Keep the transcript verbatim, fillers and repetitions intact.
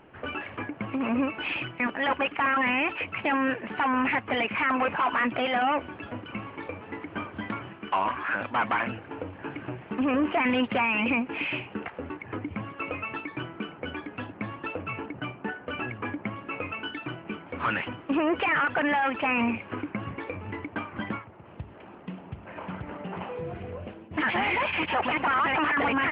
លោកបេកងហ៎ខ្ញុំសុំហត្ថលេខាមួយផងបានទេលោកអូបាទបានចានេះចាហ៎នេះចាអរគុណលោកចាលោកបេកងសុំហត្ថលេខាមួយ